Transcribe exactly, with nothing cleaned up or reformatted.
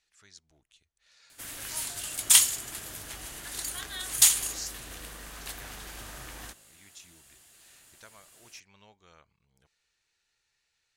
в Фейсбуке. В Ютьюбе. И там очень много